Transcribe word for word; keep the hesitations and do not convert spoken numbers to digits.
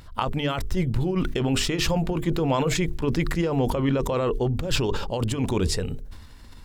আপনি আর্থিক ভুল এবং সে সম্পর্কিত মানসিক প্রতিক্রিয়া মোকাবিলা করার অভ্যাসও অর্জন করেছেন।